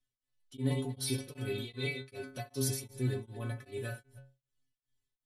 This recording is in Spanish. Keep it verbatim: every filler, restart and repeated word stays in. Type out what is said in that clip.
Tiene como cierto relieve que al tacto se siente de muy buena calidad.